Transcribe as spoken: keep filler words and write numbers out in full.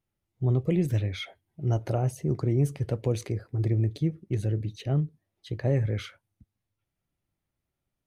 Монополіст Гриша. На трасі українських та польських мандрівників і заробітчан чекає Гриша.